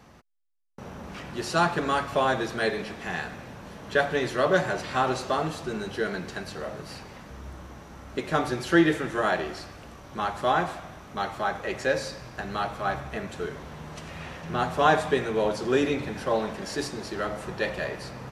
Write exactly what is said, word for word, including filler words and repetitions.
Yasaka Mark five is made in Japan. Japanese rubber has harder sponge than the German tensor rubbers. It comes in three different varieties: Mark five, Mark five X S and Mark five M two. Mark five has been the world's leading controlling consistency rubber for decades.